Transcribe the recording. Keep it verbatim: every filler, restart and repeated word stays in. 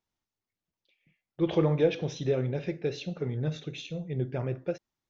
D'autres langages considèrent une affectation comme une instruction et ne permettent pas cette opération.